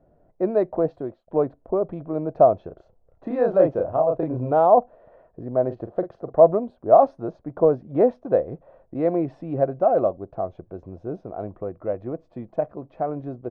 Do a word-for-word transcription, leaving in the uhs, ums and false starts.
in their quest to exploit poor people in the townships. Two years later, how are things now? Has he managed to fix the problems? We asked this because yesterday the M A C had a dialogue with township businesses and unemployed graduates to tackle challenges